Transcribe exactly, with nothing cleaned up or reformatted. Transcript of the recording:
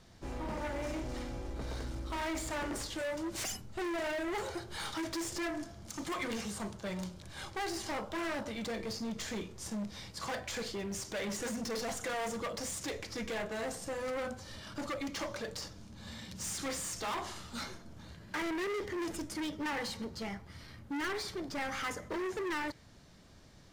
Hi. Hi, Sandstrom. Hello. I've just, um, I brought you a little something. Well, I just felt bad that you don't get any treats, and it's quite tricky in space, isn't it? Us girls have got to stick together, so um, I've got you chocolate. Swiss stuff. I am only permitted to eat nourishment gel. Nourishment gel has all the nourishment